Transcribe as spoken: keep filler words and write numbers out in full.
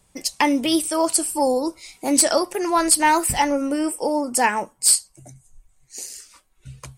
and be thought a fool than to open one's mouth and remove all doubt.